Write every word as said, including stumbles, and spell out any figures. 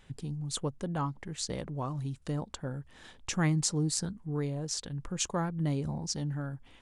was what the doctor said while he felt her translucent wrist and prescribed nails in her